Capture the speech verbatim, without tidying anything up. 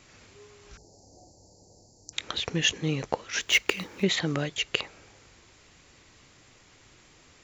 смешные кошечки и собачки.